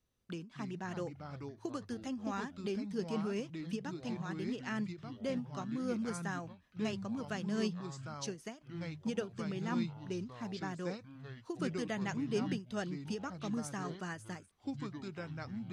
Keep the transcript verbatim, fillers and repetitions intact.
đến hai mươi ba độ. Khu vực từ Thanh Hóa đến Thừa Thiên Huế, phía Bắc Thanh Hóa đến Nghệ An, đêm có mưa, mưa rào, ngày có mưa vài nơi, trời rét, nhiệt độ từ mười lăm đến hai mươi ba độ. Khu vực từ Đà Nẵng đến Bình Thuận, phía Bắc có mưa rào và rải. Khu vực từ Đà Nẵng